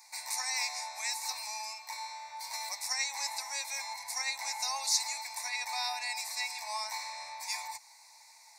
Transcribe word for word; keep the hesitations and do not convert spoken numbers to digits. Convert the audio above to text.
Pray with the moon, or pray with the river, pray with the ocean. You can pray about anything you want. You